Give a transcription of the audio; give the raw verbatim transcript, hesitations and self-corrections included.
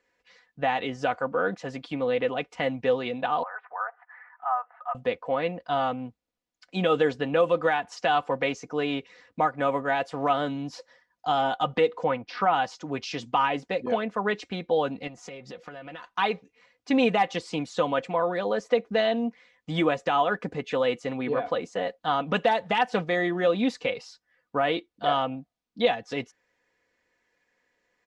that is Zuckerberg's, has accumulated like ten billion dollars worth of, of Bitcoin. Um, you know, there's the Novogratz stuff where basically Mark Novogratz runs uh, a Bitcoin trust, which just buys Bitcoin yeah. for rich people and, and saves it for them. And I, to me, that just seems so much more realistic than the U S dollar capitulates and we yeah. replace it. Um, but that that's a very real use case, right? Yeah. Um, yeah, it's it's